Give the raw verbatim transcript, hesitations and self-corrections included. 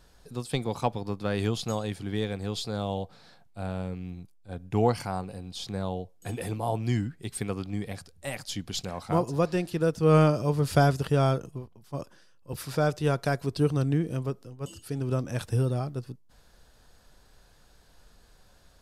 Dat vind ik wel grappig, dat wij heel snel evalueren en heel snel um, uh, doorgaan en snel... En helemaal nu, ik vind dat het nu echt, echt super snel gaat. Maar wat denk je dat we over vijftig jaar... Over vijftig jaar kijken we terug naar nu en wat, wat vinden we dan echt heel raar? Dat we